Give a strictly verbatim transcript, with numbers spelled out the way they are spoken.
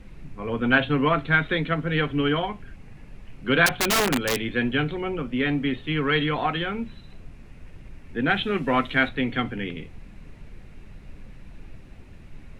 Hello, the National Broadcasting Company of New York. Good afternoon, ladies and gentlemen of the N B C radio audience. The National Broadcasting Company